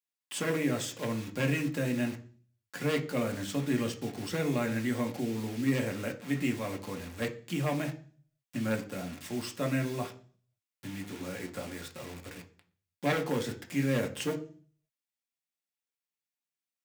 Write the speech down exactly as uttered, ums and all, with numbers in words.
Psorias on perinteinen kreikkalainen sotilaspuku, sellainen, johon kuuluu miehelle vitivalkoinen vekkihame nimeltään fustanella. Nimi tulee Italiasta alun perin. Valkoiset kireät